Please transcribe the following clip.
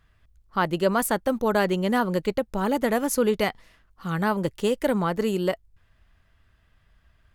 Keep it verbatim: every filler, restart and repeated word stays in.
அதிகமா சத்தம் போடாதீங்கன்னு அவங்ககிட்ட பல தடவ சொல்லிட்டேன், ஆனா அவங்க கேக்குற மாதிரி இல்ல.